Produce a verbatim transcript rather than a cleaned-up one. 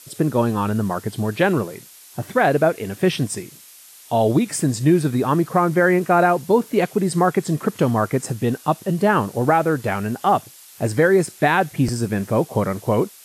what's been going on in the markets more generally, a thread about inefficiency. All week since news of the Omicron variant got out, both the equities markets and crypto markets have been up and down, or rather down and up, as various bad pieces of info, quote-unquote,